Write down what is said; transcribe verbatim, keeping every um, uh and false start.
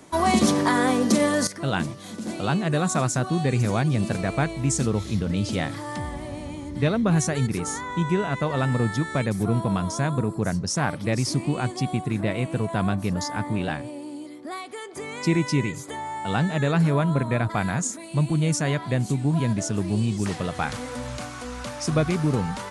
Elang. Elang adalah salah satu dari hewan yang terdapat di seluruh Indonesia. Dalam bahasa Inggris, eagle atau elang merujuk pada burung pemangsa berukuran besar dari suku Accipitridae terutama genus Aquila. Ciri-ciri. Elang adalah hewan berdarah panas, mempunyai sayap dan tubuh yang diselubungi bulu pelepah. Sebagai burung,